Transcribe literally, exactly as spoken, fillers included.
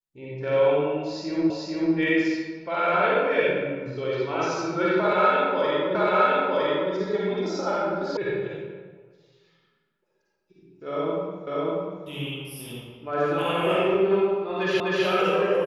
Então, se um, se um deles parar, eu perco os dois. Mas se os dois pararem, pode parar, pode. Isso aqui é muito sábio, pessoal. Então, então. Sim, sim. Mas não, não, não, não deixar de fazer.